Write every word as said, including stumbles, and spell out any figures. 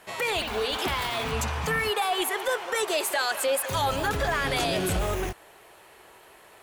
Big weekend. Three days of the biggest artists on the planet.